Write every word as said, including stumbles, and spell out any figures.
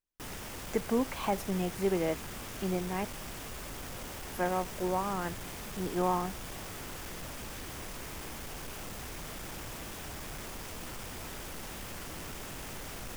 The book has been exhibited in the Night Fair of Quran in Iran.